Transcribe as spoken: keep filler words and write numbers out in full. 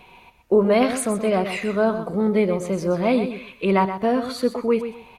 Omer sentait la fureur gronder dans ses oreilles et la peur secouer.